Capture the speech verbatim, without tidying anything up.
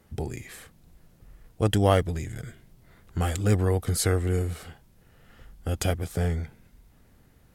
belief. What do I believe in? Am I liberal, conservative, that type of thing?